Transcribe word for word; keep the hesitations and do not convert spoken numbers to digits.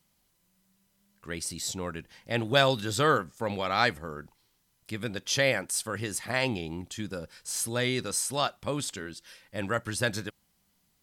Gracie snorted. "And well-deserved from what I've heard. Given the chance for his hanging to the Slay the Slut posters and Representative